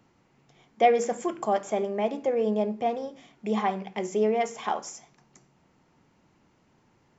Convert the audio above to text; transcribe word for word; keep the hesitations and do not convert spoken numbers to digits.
there is a food court selling Mediterranean Penne behind Azaria's house